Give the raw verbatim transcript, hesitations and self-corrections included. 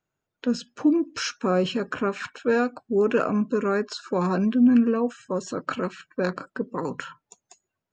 Das Pumpspeicherkraftwerk wurde am bereits vorhandenen Laufwasserkraftwerk gebaut.